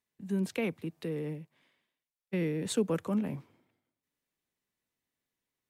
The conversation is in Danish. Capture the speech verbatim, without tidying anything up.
videnskabeligt øh, øh, supert grundlag.